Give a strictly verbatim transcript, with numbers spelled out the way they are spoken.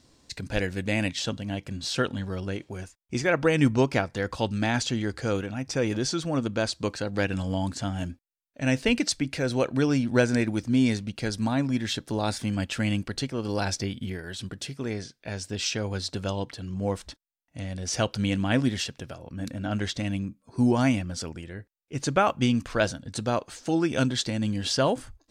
It's competitive advantage, something I can certainly relate with. He's got a brand new book out there called Master Your Code, and I tell you, this is one of the best books I've read in a long time. And I think it's because what really resonated with me is because my leadership philosophy, my training, particularly the last eight years, and particularly as, as this show has developed and morphed and has helped me in my leadership development and understanding who I am as a leader, it's about being present. It's about fully understanding yourself